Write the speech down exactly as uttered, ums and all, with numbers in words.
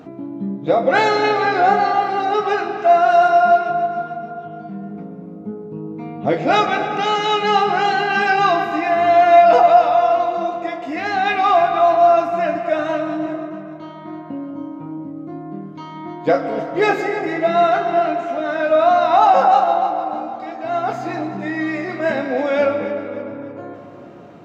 Se aprende a lamentar, hay que ventana de los cielos que quiero no acercar. Ya tus pies irán al suelo, que ya sin ti me muero.